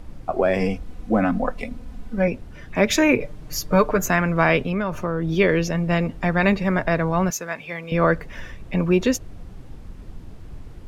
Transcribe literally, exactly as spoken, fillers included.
that way when I'm working. Right. I actually spoke with Simon via email for years, and then I ran into him at a wellness event here in New York, and we just